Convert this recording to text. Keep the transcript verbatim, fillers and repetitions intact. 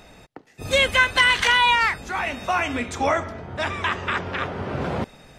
You come back here! Try and find me, twerp!